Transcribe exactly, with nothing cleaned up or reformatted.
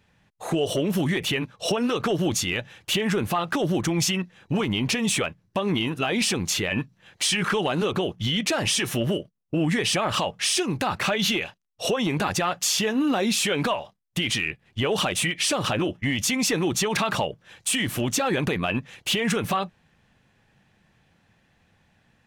火红五月天欢乐购物节，天润发购物中心为您甄选，帮您来省钱，吃喝玩乐购一站式服务。五月十二号盛大开业，欢迎大家前来选购。地址：由海区上海路与经线路交叉口，巨福家园北门，天润发。